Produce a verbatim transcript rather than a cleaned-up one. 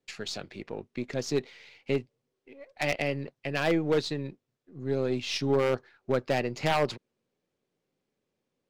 for some people, because it it and and I wasn't really sure what that entailed.